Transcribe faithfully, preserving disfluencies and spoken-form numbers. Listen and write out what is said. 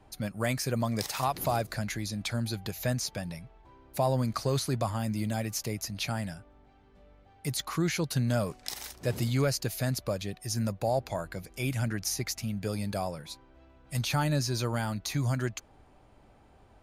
ranks it among the top five countries in terms of defense spending, following closely behind the United States and China. It's crucial to note that the U S defense budget is in the ballpark of eight hundred sixteen billion dollars, and China's is around two hundred